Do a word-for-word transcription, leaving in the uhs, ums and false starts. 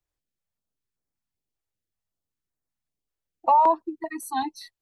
Oh, que interessante.